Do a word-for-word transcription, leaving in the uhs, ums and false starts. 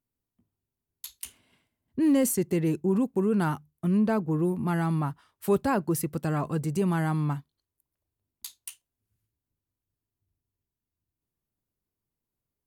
Nne setere urukpuru na ndagwurugwu mara mma. Foto a gosipụtara ọdịdị mara mma.